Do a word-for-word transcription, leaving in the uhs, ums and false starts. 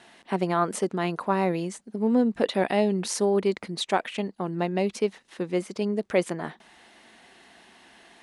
Having answered my inquiries, the woman put her own sordid construction on my motive for visiting the prisoner.